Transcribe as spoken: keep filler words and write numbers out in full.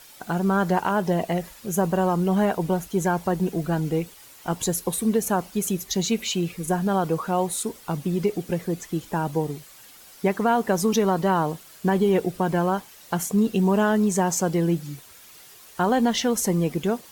Armáda A D F zabrala mnohé oblasti západní Ugandy a přes osmdesát tisíc přeživších zahnala do chaosu a bídy uprchlických táborů. Jak válka zuřila dál, naděje upadala a s ní i morální zásady lidí. Ale našel se někdo,